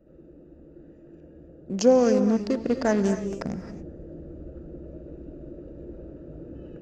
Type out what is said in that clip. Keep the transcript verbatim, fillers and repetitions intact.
джой ну ты приколистка